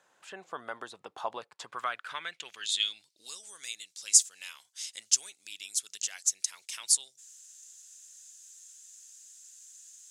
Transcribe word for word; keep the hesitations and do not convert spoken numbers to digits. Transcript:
Option for members of the public to provide comment over Zoom will remain in place for now, and joint meetings with the Jackson Town Council